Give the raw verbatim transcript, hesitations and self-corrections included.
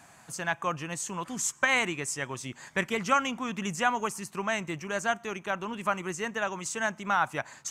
se ne accorge nessuno, tu speri che sia così, perché il giorno in cui utilizziamo questi strumenti e Giulia Sarto e Riccardo Nuti fanno i presidenti della Commissione antimafia